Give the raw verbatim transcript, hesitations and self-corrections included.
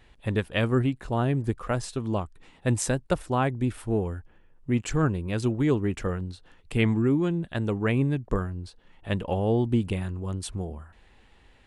and if ever he climbed the crest of luck, and set the flag before, returning as a wheel returns, came ruin and the rain that burns, and all began once more.